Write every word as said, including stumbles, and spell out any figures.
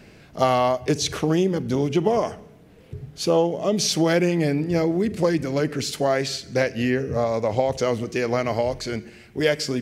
Uh, it's Kareem Abdul-Jabbar. So I'm sweating, and you know, we played the Lakers twice that year, uh, the Hawks. I was with the Atlanta Hawks, and we actually